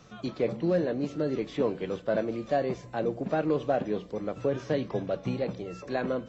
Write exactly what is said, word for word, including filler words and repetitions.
y que actúa en la misma dirección que los paramilitares al ocupar los barrios por la fuerza y combatir a quienes claman